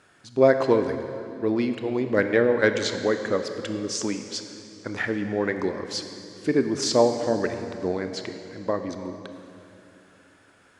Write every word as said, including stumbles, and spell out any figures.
His black clothing, relieved only by narrow edges of white cuffs between the sleeves, and the heavy morning gloves, fitted with solemn harmony into the landscape and Bobby's mood.